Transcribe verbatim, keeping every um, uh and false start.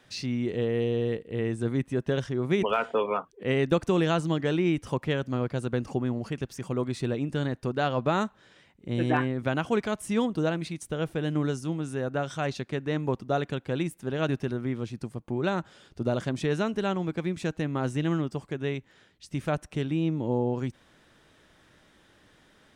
שהיא אה, אה, זווית יותר חיובית. מורה טובה. אה, דוקטור לירז מרגלית, חוקרת מהמרכז הבינתחומי, מומחית לפסיכולוגיה של האינטרנט, תודה רבה. תודה. אה, ואנחנו לקראת סיום, תודה למי שהצטרף אלינו לזום הזה, הדר חי, שקד דמבו, תודה לכלכליסט ולרדיו תל אביב על שיתוף הפעולה, תודה לכם שהאזנתם לנו, מקווים שאתם מאזינים לנו תוך כדי שטיפת כלים או